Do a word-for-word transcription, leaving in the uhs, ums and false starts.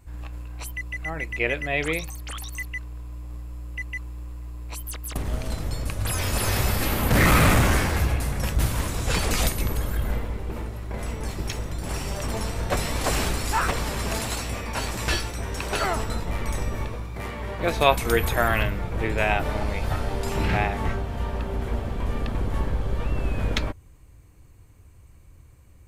I already get it, maybe? I guess we'll have to return and do that when we come back.